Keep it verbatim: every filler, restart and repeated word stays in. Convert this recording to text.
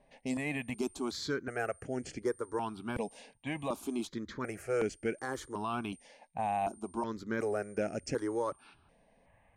He needed to get to a certain amount of points to get the bronze medal. Dubler finished in twenty-first, but Ash Maloney, uh, the bronze medal. And uh, I tell you what,